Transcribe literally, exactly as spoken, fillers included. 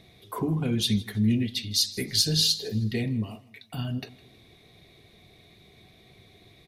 Co-housing communities exist in Denmark and